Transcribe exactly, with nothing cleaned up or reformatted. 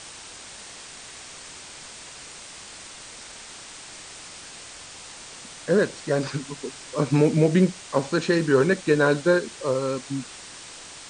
Evet, yani mo mobbing aslında şey bir örnek. Genelde, eee